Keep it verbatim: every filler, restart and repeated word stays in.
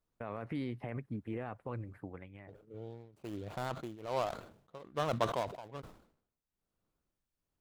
แบบว่าพี่ใช้ไม่กี่ปีแล้วพวกหนึ่งศูนย์อะไรเงี้ยสี่ห้าปีแล้วอ่ะก็ตั้งแต่ประกอบพร้อมก็